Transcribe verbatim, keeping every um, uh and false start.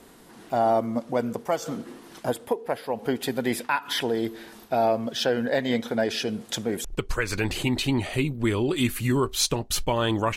um, when the President has put pressure on Putin, that he's actually um, shown any inclination to move. The President hinting he will if Europe stops buying Russian